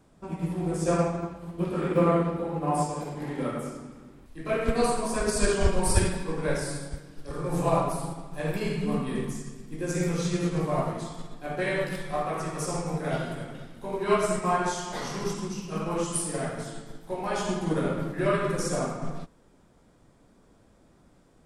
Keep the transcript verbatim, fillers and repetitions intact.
e divulgação do território como nossa prioridade. E para que o nosso Conselho seja um conceito de progresso, renovado, amigo do ambiente e das energias renováveis, aberto à participação democrática, com melhores e mais justos apoios sociais, com mais cultura, melhor educação,